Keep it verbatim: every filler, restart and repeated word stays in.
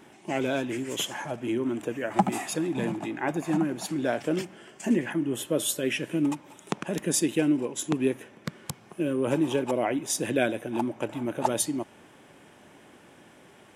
وعلى آله وصحابه ومن تبعهم بإحسان إلى يوم الدين. عادتي أنا بسم الله كانوا هنيك حمد وسباس وستعيش كانوا هركسي كانوا بأسلوبك وهني جال براعي استهلالك لمقدمة كباسي